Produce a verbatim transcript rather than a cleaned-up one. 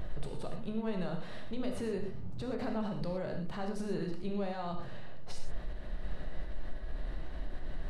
左转，因为呢，你每次就会看到很多人，他就是因为要